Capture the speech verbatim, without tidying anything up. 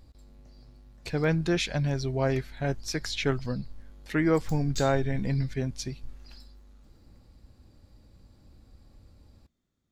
Cavendish and his wife had six children, three of whom died in infancy.